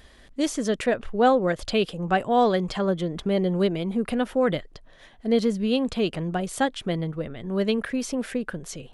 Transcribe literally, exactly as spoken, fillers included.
This is a trip well worth taking by all intelligent men and women who can afford it, and it is being taken by such men and women with increasing frequency.